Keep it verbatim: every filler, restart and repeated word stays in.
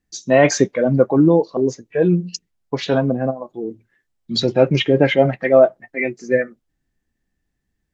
سناكس الكلام ده كله، خلص الفيلم خش انام من هنا على طول. المسلسلات مشكلتها شويه، محتاجه وقت، محتاجه التزام.